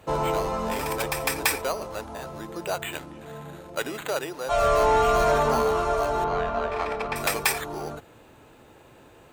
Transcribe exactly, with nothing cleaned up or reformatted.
shown may affect human development and reproduction. A new study led by Doctor Sean Swan of Sinai Medical School